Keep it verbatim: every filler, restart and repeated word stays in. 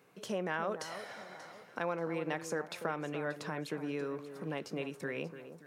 came out. I want to read an excerpt from a New York Times review from nineteen eighty-three.